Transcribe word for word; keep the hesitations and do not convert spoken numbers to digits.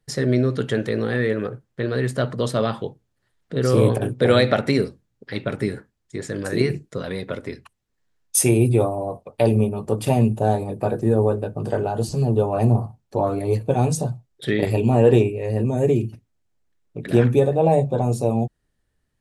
Es el minuto ochenta y nueve y el, Ma- el Madrid está dos abajo. Sí, Pero, tal pero hay cual. partido, hay partido. Si es el Madrid, Sí, todavía hay partido. sí, yo el minuto ochenta en el partido de vuelta contra el Arsenal, yo, bueno, todavía hay esperanza. Es Sí, el Madrid, es el Madrid. ¿Quién claro. pierde la esperanza?